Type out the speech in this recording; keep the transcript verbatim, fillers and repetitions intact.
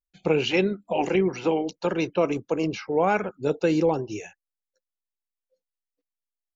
És present als rius del territori peninsular de Tailàndia.